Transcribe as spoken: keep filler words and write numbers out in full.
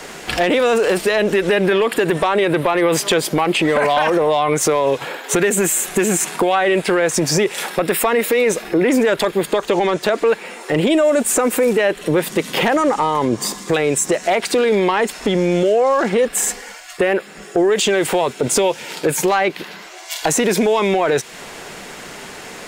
And he was, and then they looked at the bunny, and the bunny was just munching around along. So, so this is this is quite interesting to see. But the funny thing is, recently I talked with Doctor Roman Töppel, and he noted something that with the cannon-armed planes, there actually might be more hits than originally thought. But so it's like I see this more and more. There's